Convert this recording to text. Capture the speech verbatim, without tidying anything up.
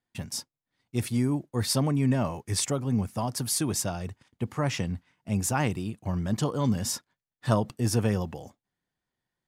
If you or someone you know is struggling with thoughts of suicide, depression, anxiety, or mental illness, help is available.